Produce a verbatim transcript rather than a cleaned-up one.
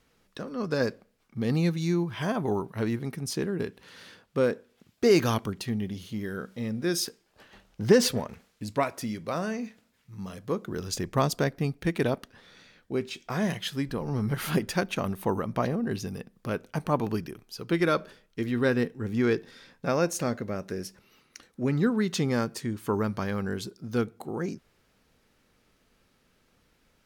don't know that many of you have or have even considered it, but big opportunity here. And this, this one is brought to you by my book, Real Estate Prospecting. Pick it up, which I actually don't remember if I touch on For Rent by Owners in it, but I probably do. So pick it up. If you read it, review it. Now let's talk about this. When you're reaching out to For Rent by Owners, the great